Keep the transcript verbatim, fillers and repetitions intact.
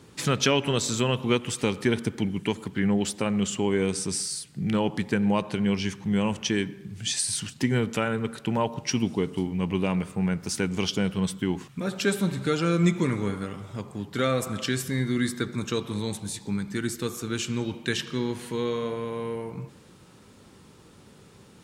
В началото на сезона, когато стартирахте подготовка при много странни условия с неопитен млад треньор Живко Миланов, че ще се стигне до това е като малко чудо, което наблюдаваме в момента след връщането на Стоилов. Аз честно ти кажа, никой не го е верил. Ако трябва да сме честни, дори с теб в началото на сезона сме си коментирали, ситуацията беше много тежка в